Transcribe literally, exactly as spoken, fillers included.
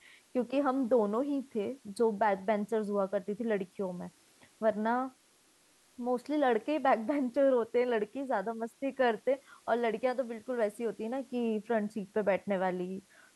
क्योंकि हम दोनों ही थे जो बैक बेंचर्स हुआ करती थी लड़कियों में। वरना मोस्टली लड़के बैक बेंचर होते हैं, लड़की ज्यादा मस्ती करते। और लड़कियां तो बिल्कुल वैसी होती है ना कि फ्रंट सीट पे बैठने वाली।